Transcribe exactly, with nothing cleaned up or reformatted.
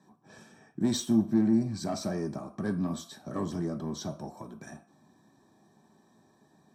Vystúpili, zasa jej dal prednosť, rozhliadol sa po chodbe.